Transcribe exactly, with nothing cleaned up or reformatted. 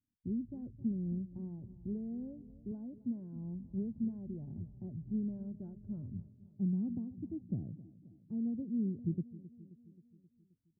Reach out to me at live life now with nadia at gmail dot com. And now back to the show. I know that you do the